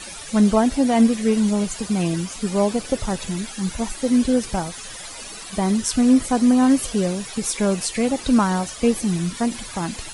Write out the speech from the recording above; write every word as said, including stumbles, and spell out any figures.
When Blunt had ended reading the list of names, he rolled up the parchment and thrust it into his belt. Then, swinging suddenly on his heel, he strode straight up to Miles, facing him front to front.